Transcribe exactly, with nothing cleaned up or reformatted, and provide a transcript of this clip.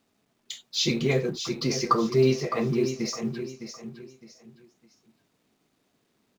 She gathered statistical data and used this and used this and used this and used this.